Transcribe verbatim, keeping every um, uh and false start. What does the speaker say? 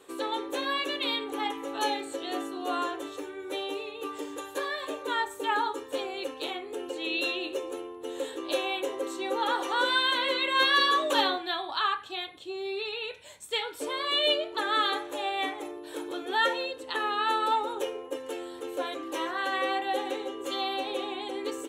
So I'm diving in head first, just watch me find myself digging deep into a hideout. Well, no, I can't keep still. Take my hand, we'll lie down, find patterns in the